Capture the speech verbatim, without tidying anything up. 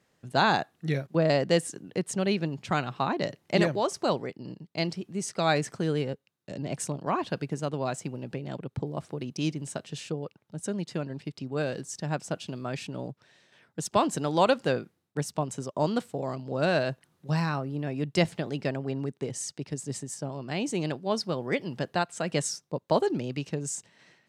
that. Yeah. Where there's, it's not even trying to hide it. And yeah. it was well written. And he, this guy is clearly a, an excellent writer, because otherwise he wouldn't have been able to pull off what he did in such a short, it's only two hundred fifty words, to have such an emotional response. And a lot of the responses on the forum were, wow, you know, you're definitely going to win with this because this is so amazing. And it was well written. But that's, I guess, what bothered me, because